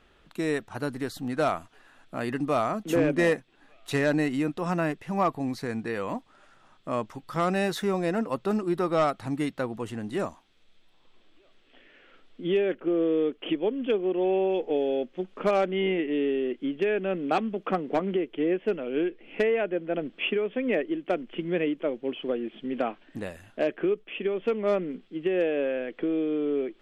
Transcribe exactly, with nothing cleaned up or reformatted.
가볍게 받아들였습니다. 아, 이른바 중대 네네. 제안에 이은 또 하나의 평화 공세인데요. 어, 북한의 수용에는 어떤 의도가 담겨 있다고 보시는지요? 예, 그 기본적으로 어, 북한이 에, 이제는 남북한 관계 개선을 해야 된다는 필요성에 일단 직면해 있다고 볼 수가 있습니다. 네. 에, 그 필요성은 이제 그